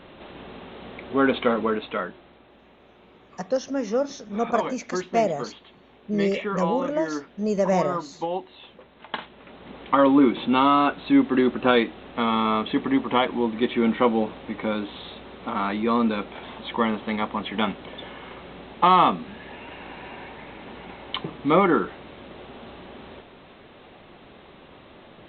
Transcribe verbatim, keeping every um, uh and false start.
Where to start, where to start. A tots majors no partisques peres, ni de burles ni de veres. Bolts are loose, not super duper tight. Uh, super duper tight will get you in trouble because uh, you'll end up squaring this thing up once you're done. Um, motor.